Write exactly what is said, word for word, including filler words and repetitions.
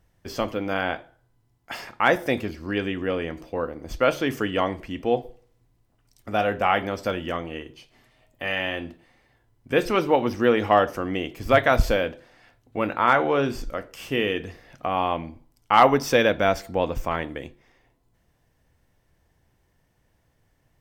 is something that I think is really, really important, especially for young people that are diagnosed at a young age. And this was what was really hard for me. Because like I said, when I was a kid, um, I would say that basketball defined me.